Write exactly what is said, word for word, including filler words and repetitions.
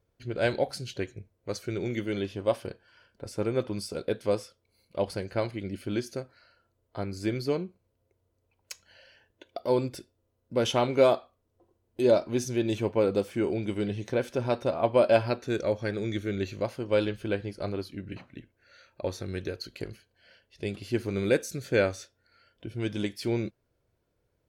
mit einem Ochsen stecken. Was für eine ungewöhnliche Waffe. Das erinnert uns an etwas, auch sein Kampf gegen die Philister, an Simson. Und bei Shamgar, ja, wissen wir nicht, ob er dafür ungewöhnliche Kräfte hatte, aber er hatte auch eine ungewöhnliche Waffe, weil ihm vielleicht nichts anderes übrig blieb, außer mit der zu kämpfen. Ich denke, hier von dem letzten Vers dürfen wir die Lektion